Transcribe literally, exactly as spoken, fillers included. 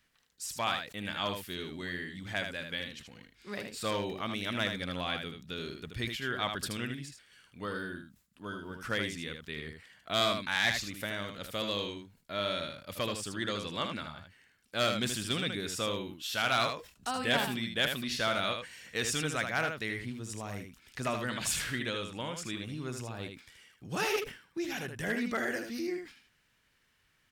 spot in the outfield where you have that vantage point. Right. So I mean, I'm not even gonna lie. The the, the picture opportunities were were, were crazy up there. Um, I actually found a fellow uh, a fellow Cerritos alumni. Uh, Mister Zuniga, so shout out, oh, definitely, yeah. definitely shout out. As soon as I got up there, he was like, because I was wearing my Cerritos long sleeve, and he was like, "What? We got a dirty bird up here?"